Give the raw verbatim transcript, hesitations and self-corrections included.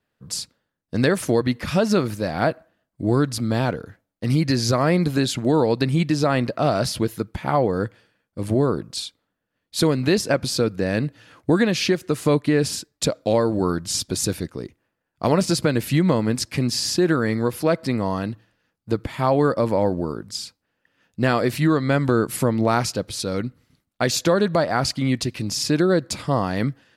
And therefore, because of that, words matter. And he designed this world, and he designed us with the power of words. So in this episode then, we're going to shift the focus to our words specifically. I want us to spend a few moments considering, reflecting on the power of our words. Now, if you remember from last episode, I started by asking you to consider a time